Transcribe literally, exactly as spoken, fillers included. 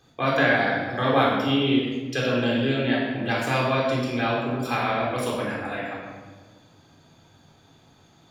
ว่าแต่ระหว่างที่จะดำเนินเรื่องเนี่ยผมอยากทราบว่าจริงๆแล้วคุณลูกค้าประสบปัญหาอะไรครับ